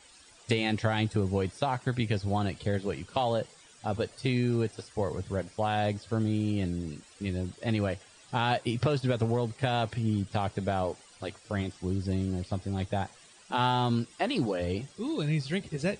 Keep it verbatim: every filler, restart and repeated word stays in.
Dan trying to avoid soccer because, one, it cares what you call it, uh, but two, it's a sport with red flags for me. And, you know, anyway, uh, he posted about the World Cup. He talked about, like, France losing or something like that. Um, anyway. Ooh, and he's drinking. Is that